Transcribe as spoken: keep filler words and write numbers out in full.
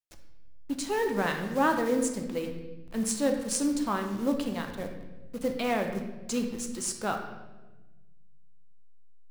He turned round rather instantly, and stood for some time looking at her with an air of the deepest disgust.